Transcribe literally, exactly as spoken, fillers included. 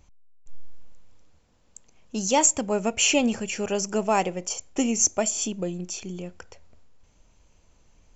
я с тобой вообще не хочу разговаривать ты спасибо интеллект